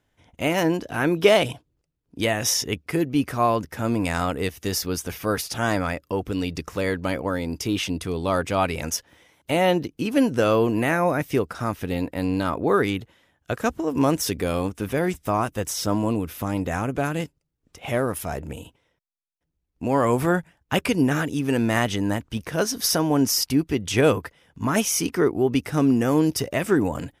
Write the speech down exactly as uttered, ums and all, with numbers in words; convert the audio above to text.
And I'm gay. Yes, it could be called coming out if this was the first time I openly declared my orientation to a large audience. And even though now I feel confident and not worried, a couple of months ago, the very thought that someone would find out about it terrified me. Moreover, I could not even imagine that because of someone's stupid joke, my secret will become known to everyone.